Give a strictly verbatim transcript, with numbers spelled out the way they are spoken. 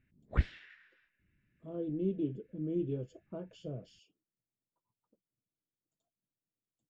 I needed immediate access.